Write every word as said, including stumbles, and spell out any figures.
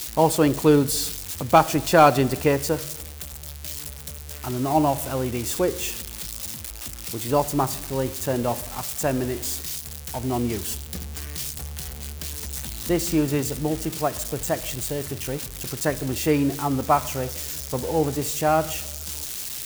Also includes a battery charge indicator and an on-off L E D switch, which is automatically turned off after ten minutes of non-use. This uses multiplex protection circuitry to protect the machine and the battery from over-discharge